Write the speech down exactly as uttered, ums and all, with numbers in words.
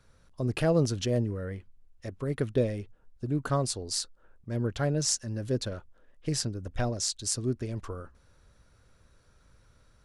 On the calends of January, at break of day, the new consuls, Mamertinus and Nevitta, hastened to the palace to salute the emperor.